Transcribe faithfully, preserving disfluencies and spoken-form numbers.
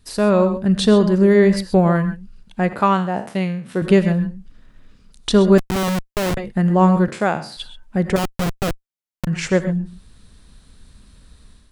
So, until Delirious born, I con that thing forgiven, till with more joy and longer trust, I drop my heart unshriven.